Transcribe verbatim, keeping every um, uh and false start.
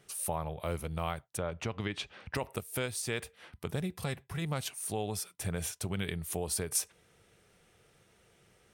final overnight. Uh, Djokovic dropped the first set, but then he played pretty much flawless tennis to win it in four sets.